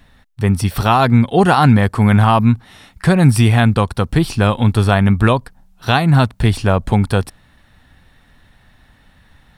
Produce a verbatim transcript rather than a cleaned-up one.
Wenn Sie Fragen oder Anmerkungen haben, können Sie Herrn Doktor Pichler unter seinem Blog reinhard pichler punkt at